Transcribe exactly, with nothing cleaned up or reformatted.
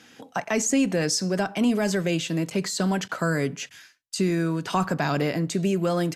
I, I say this without any reservation. It takes so much courage to talk about it and to be willing